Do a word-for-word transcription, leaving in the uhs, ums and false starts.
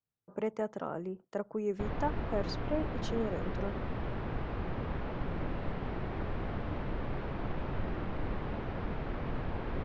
Opere teatrali, tra cui Evita, Hairspray e Cenerentola.